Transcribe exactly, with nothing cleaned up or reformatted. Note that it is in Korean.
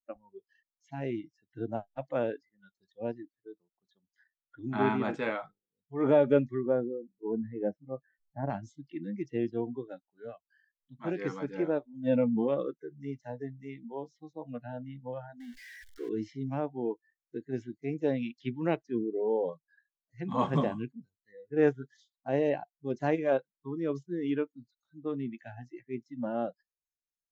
사람하고 사이 더 나빠지거나 더 좋아질 필요도 없고 좀 아, 근거리를 맞아요. 불가근 불가근 원해가 서로 잘 안 섞이는 게 제일 좋은 것 같고요. 또 그렇게 맞아요. 섞이다 맞아요. 보면은 뭐 어떻니 잘됐니 뭐 소송을 하니 뭐 하니 또 의심하고 또 그래서 굉장히 기분학적으로 행복하지 않을 것 같아요. 그래서 아예 뭐 자기가 돈이 없으면 이렇게 큰 돈이니까 하지 하겠지만